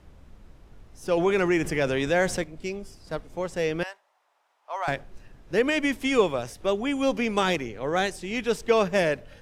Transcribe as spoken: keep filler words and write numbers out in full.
So we're going to read it together. Are you there? Second Kings chapter four. Say amen. All right. There may be few of us, but we will be mighty. All right. So you just go ahead.